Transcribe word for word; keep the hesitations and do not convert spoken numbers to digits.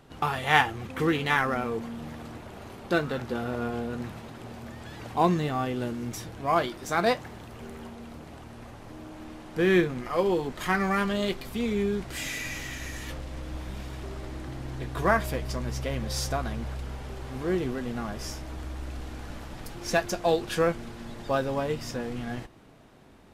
I am Green Arrow. Dun dun dun. On the island. Right, is that it? Boom. Oh, panoramic view. The graphics on this game is stunning. Really, really nice. Set to ultra, by the way, so, you know.